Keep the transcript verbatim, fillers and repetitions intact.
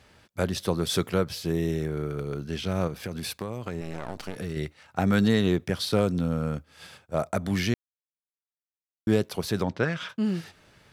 Bah, l'histoire de ce club, c'est, heu, déjà faire du sport et entrain et amener les personnes, heu, à à bouger, plus être sédentaires. Mmh.